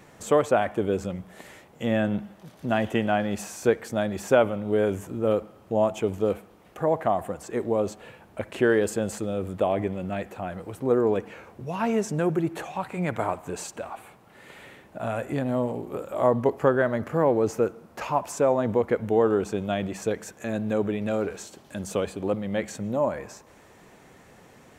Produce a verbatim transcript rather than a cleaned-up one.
source activism in nineteen ninety-six ninety-seven with the launch of the Pearl Conference. It was a curious incident of the dog in the nighttime. It was literally, why is nobody talking about this stuff? Uh, you know, our book Programming Pearl was the top-selling book at Borders in ninety-six, and nobody noticed. And so I said, let me make some noise.